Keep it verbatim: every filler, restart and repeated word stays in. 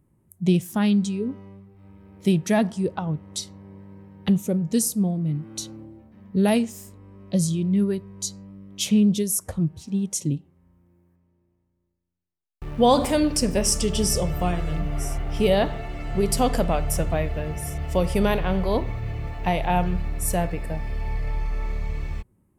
They find you, they drag you out, and from this moment, life as you knew it changes completely. Welcome to Vestiges of Violence. Here, we talk about survivors. For Human Angle, I am Sabika.